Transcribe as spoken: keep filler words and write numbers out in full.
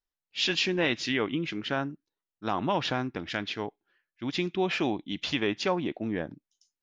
市区内即有英雄山、朗茂山等山丘，如今多数已辟为郊野公园。